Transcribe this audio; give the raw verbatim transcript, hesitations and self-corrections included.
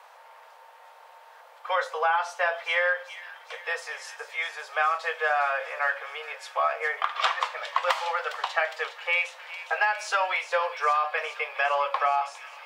Of course, the last step here, if this is, the fuse is mounted uh, in our convenient spot here, you're just going to clip over the protective case, and that's so we don't drop anything metal across